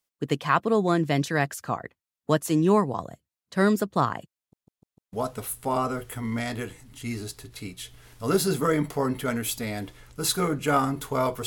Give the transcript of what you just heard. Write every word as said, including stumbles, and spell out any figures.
with the Capital One Venture X card. What's in your wallet? Terms apply. What the Father commanded Jesus to teach. Now this is very important to understand. Let's go to John twelve, verse